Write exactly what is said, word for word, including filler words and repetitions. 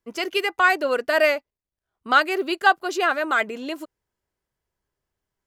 हांचेर कितें पाय दवरता रे? मागीर विकप कशीं हांवें माड्डिल्लीं फुलां?